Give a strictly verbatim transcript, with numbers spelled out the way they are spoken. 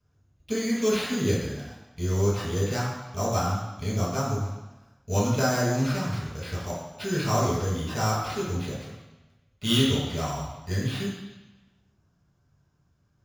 对于做事业的人，比如企业家、老板、领导干部，我们在用上属的时候，至少有着以下四种选择。第一种叫人事。